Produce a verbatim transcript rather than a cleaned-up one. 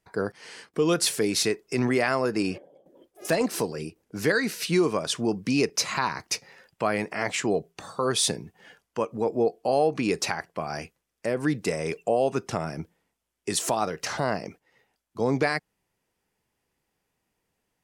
But let's face it, in reality, thankfully, very few of us will be attacked by an actual person. But what we'll all be attacked by every day, all the time, is Father Time. Going back